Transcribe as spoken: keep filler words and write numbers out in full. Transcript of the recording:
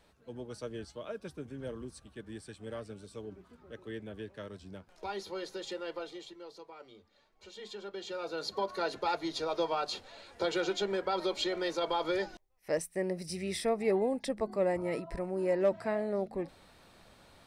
błogosławieństwo, ale też ten wymiar ludzki, kiedy jesteśmy razem ze sobą jako jedna wielka rodzina. Państwo jesteście najważniejszymi osobami. Przyszliście, żeby się razem spotkać, bawić, radować. Także życzymy bardzo przyjemnej zabawy. Festyn w Dziwiszowie łączy pokolenia i promuje lokalną kulturę.